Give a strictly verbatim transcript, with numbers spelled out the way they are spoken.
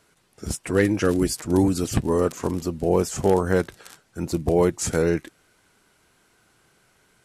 The stranger withdrew the sword from the boy's forehead, and the boy fell